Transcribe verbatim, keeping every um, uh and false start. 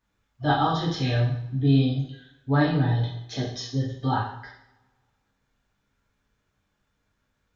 The outer tail being wine red tipped with black.